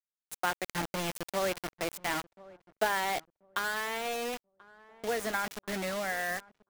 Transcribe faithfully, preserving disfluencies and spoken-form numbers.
bought the company. It's a totally different place now. But I was an entrepreneur